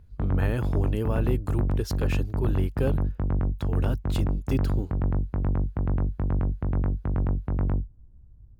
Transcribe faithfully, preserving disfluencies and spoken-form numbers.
मैं होने वाले ग्रुप डिस्कशन को लेकर थोड़ा चिंतित हूँ।